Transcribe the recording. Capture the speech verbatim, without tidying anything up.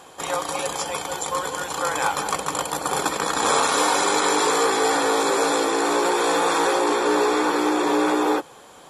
The O P and Saint Louis will reverse burnout.